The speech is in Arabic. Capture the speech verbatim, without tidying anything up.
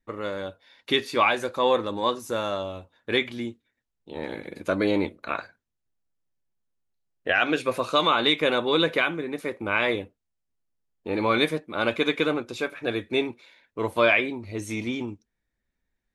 آه، كتفي وعايز اكور لا مؤاخذة رجلي. يعني طب يعني آه، يا عم مش بفخمة عليك، انا بقول لك يا عم اللي نفعت معايا. يعني ما هو نفعت، انا كده كده ما انت شايف احنا الاتنين رفيعين هزيلين.